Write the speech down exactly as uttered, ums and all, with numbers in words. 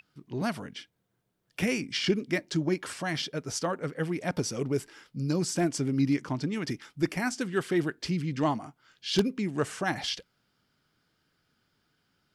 leverage. Kay shouldn't get to Wake fresh at the start of every episode with no sense of immediate continuity. The cast of your favorite T V drama shouldn't be refreshed